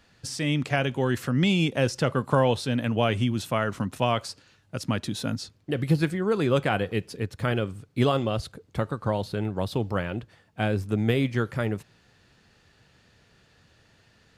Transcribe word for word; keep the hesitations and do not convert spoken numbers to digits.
Same category for me as Tucker Carlson and why he was fired from Fox. That's my two cents. Yeah, because if you really look at it, it's it's kind of Elon Musk, Tucker Carlson, Russell Brand as the major kind of